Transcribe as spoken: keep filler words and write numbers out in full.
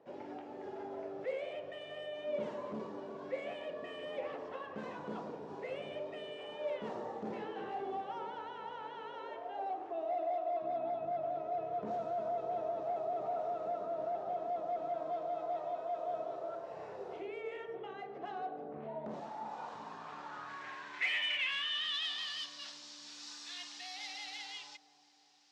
Feed me! Feed me! Yes, feed me till I want no more. Here's my cup.